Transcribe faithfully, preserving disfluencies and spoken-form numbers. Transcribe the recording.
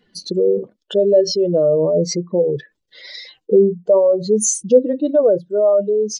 relacionado a ese cobro. Entonces, yo creo que lo más probable es